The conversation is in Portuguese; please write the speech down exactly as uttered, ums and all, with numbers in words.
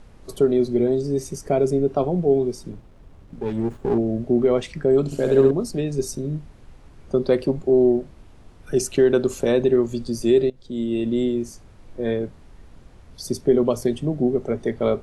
os torneios grandes, esses caras ainda estavam bons, assim. Daí o, o Guga, eu acho que ganhou do Federer algumas vezes, assim. Tanto é que o, o, a esquerda do Federer, eu ouvi dizerem que eles é, se espelhou bastante no Guga para ter aquela